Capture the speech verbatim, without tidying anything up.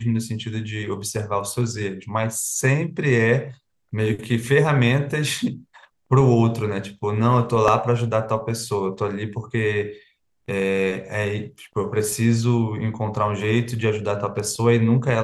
no sentido de observar os seus erros, mas sempre é meio que ferramentas para o outro, né? Tipo, não, eu tô lá para ajudar tal pessoa, eu tô ali porque é, é, tipo, eu preciso encontrar um jeito de ajudar tal pessoa e nunca é